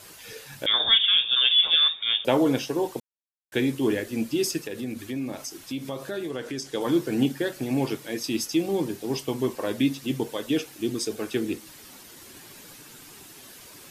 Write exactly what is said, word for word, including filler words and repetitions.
Довольно широко в коридоре один десять — один двенадцать. И пока европейская валюта никак не может найти стимул для того, чтобы пробить либо поддержку, либо сопротивление.